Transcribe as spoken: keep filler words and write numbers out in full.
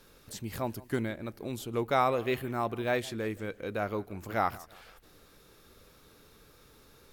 dat migranten kunnen en dat onze lokale, regionaal bedrijfsleven uh, daar ook om vraagt.